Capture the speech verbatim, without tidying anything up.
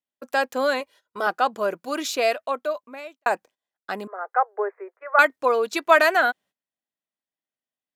रावता थंय म्हाका भरपूर शॅर ऑटो मेळटात आनी म्हाका बसीची वाट पळोवची पडना.